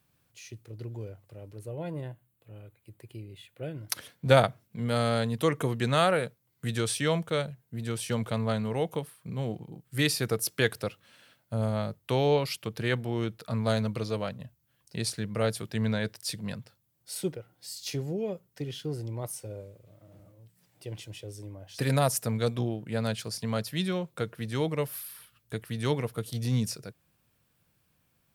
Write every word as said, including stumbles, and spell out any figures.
чуть-чуть про другое, про образование, про какие-то такие вещи, правильно? Да, не только вебинары, видеосъемка, видеосъемка онлайн-уроков, ну, весь этот спектр, то, что требует онлайн-образования, если брать вот именно этот сегмент. Супер. С чего ты решил заниматься тем, чем сейчас занимаешься? В две тысячи тринадцатом году я начал снимать видео как видеограф, как видеограф, как единица. Так.